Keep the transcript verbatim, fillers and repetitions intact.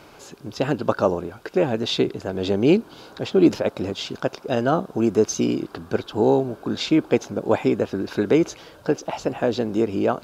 امتحان البكالوريا. قلت لها هذا الشيء زعما جميل، شنو اللي دفعك لهذا الشيء؟ قالت لك انا وليداتي كبرتهم وكل شيء، بقيت وحيده في البيت، قلت احسن حاجه ندير هي